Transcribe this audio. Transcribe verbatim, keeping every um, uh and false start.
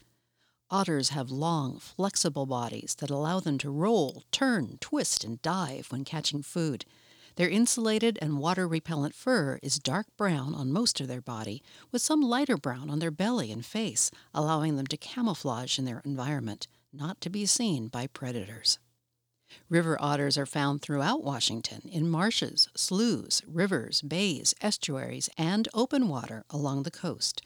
Otters have long, flexible bodies that allow them to roll, turn, twist, and dive when catching food. Their insulated and water-repellent fur is dark brown on most of their body, with some lighter brown on their belly and face, allowing them to camouflage in their environment, not to be seen by predators. River otters are found throughout Washington in marshes, sloughs, rivers, bays, estuaries, and open water along the coast.